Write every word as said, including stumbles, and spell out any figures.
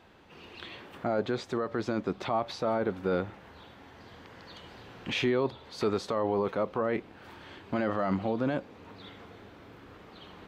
uh, just to represent the top side of the shield, so the star will look upright whenever I'm holding it.